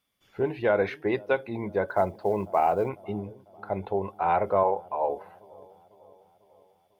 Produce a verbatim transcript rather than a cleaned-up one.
Fünf Jahre später ging der Kanton Baden in Kanton Aargau auf.